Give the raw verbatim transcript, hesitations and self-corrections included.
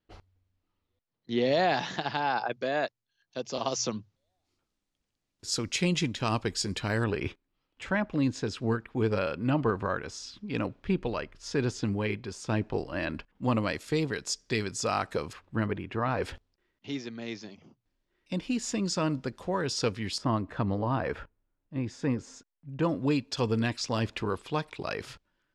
Yeah, I bet. That's awesome. So changing topics entirely, Trampolines has worked with a number of artists, you know, people like Citizen Wade, Disciple, and one of my favorites, David Zock of Remedy Drive. He's amazing. And he sings on the chorus of your song, Come Alive. And he sings, don't wait till the next life to reflect life.